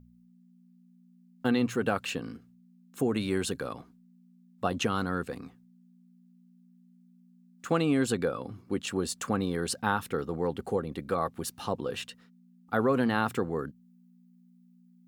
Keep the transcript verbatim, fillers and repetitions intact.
An Introduction, Forty Years Ago, by John Irving. Twenty years ago, which was twenty years after The World According to Garp was published, I wrote an afterword